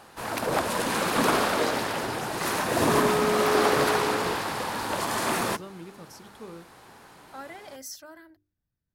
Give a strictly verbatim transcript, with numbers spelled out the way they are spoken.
میگه تقصیر توه. آره اصرارم